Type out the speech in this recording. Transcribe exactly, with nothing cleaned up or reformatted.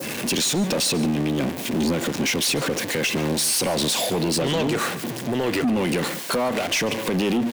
интересует, особенно меня. Не знаю, как насчет всех. Это, конечно, сразу сходу за многих, многих, многих. Как, да. черт подери,